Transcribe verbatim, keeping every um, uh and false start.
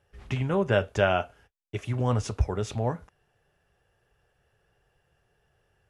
Do you know that uh, if you want to support us more,